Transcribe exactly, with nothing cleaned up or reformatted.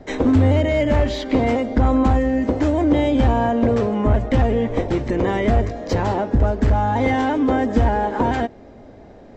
मेरे रश के कमल तूने आलू मटर इतना अच्छा पकाया मजा